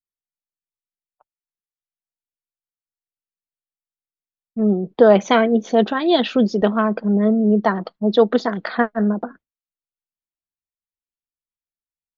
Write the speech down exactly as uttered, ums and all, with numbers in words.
嗯，对，像一些专业书籍的话，可能你打开就不想看了吧。